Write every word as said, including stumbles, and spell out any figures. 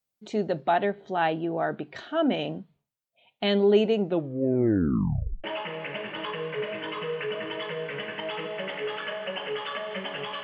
to the butterfly you are becoming and leading the world.